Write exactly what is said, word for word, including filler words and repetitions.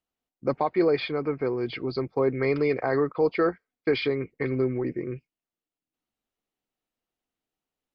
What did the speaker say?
The population of the village was employed mainly in agriculture, fishing, and loom weaving.